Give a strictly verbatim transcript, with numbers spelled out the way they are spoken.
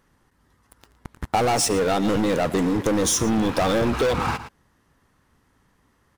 Alla sera non era avvenuto nessun mutamento